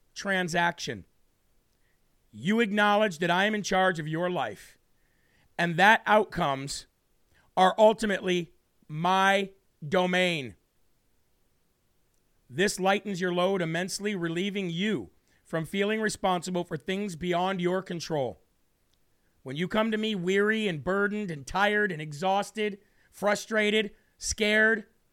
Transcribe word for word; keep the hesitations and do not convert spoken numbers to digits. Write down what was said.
transaction. You acknowledge that I am in charge of your life, and that outcomes are ultimately my domain. This lightens your load immensely, relieving you from feeling responsible for things beyond your control. When you come to me weary and burdened and tired and exhausted, frustrated, scared,